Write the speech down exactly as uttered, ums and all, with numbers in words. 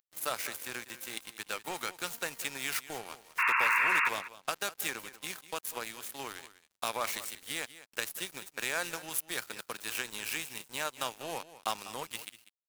за шестерых детей и педагога Константина Яшкова, что позволит вам адаптировать их под свои условия, а вашей семье достигнуть реального успеха на протяжении жизни не одного, а многих